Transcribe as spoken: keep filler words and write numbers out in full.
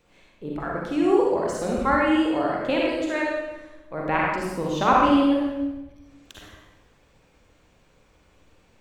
A barbecue, or a swim party, or a camping trip, or back to school shopping.